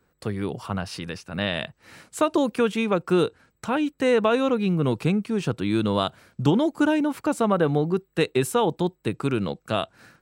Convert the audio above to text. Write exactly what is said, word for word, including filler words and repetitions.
というお話でしたね。佐藤教授曰く、大抵バイオロギングの研究者というのはどのくらいの深さまで潜って餌を取ってくるのか、